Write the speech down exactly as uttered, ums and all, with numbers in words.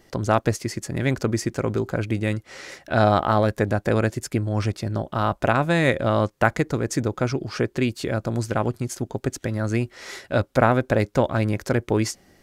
V tom zápesti síce neviem, kto by si to robil každý deň, ale teda teoreticky môžete. No a práve takéto veci dokážu ušetriť tomu zdravotníctvu kopec peňazí. Práve preto aj niektoré poistenie